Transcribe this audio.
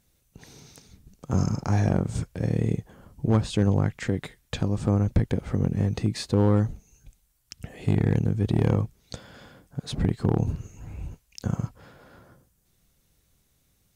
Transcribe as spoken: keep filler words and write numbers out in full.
Uh, I have a Western Electric telephone I picked up from an antique store here in the video. That's pretty cool. Uh,